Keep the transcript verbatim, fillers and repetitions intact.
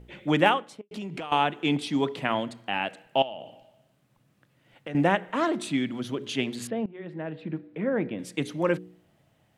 without taking God into account at all. And that attitude was what James is saying here is an attitude of arrogance. It's one of